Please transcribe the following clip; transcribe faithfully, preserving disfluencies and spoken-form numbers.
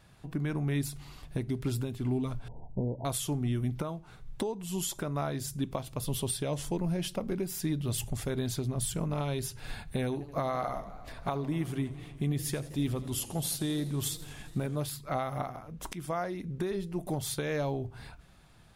no primeiro mês é, que o presidente Lula é, assumiu. Então, todos os canais de participação social foram restabelecidos, as conferências nacionais, é, a, a livre iniciativa dos conselhos, né, nós, a, que vai desde o Conselho